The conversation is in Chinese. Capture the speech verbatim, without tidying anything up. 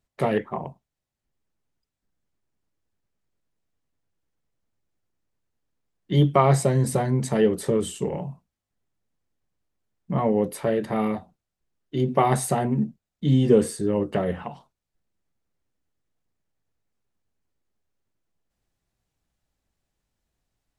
盖好。一八三三才有厕所，那我猜它一八三一的时候盖好。